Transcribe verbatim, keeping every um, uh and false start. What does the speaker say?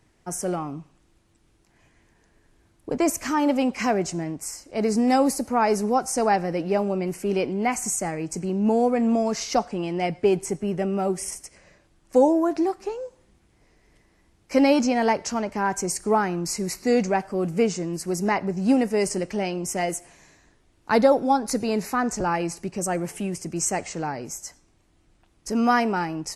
along. With this kind of encouragement, it is no surprise whatsoever that young women feel it necessary to be more and more shocking in their bid to be the most forward-looking. Canadian electronic artist Grimes, whose third record, Visions, was met with universal acclaim, says, "I don't want to be infantilized because I refuse to be sexualized." To my mind,